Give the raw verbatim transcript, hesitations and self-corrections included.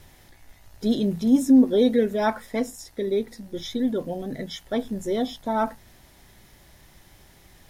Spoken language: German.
Die in diesem Regelwerk festgelegten Beschilderungen entsprechen sehr stark